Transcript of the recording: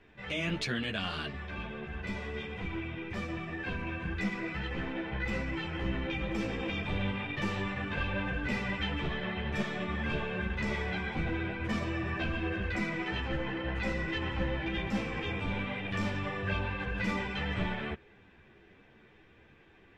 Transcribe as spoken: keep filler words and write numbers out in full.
and turn it on.